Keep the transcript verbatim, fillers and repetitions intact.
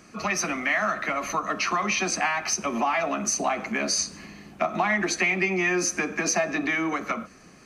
Place in America for atrocious acts of violence like this. Uh, my understanding is that this had to do with a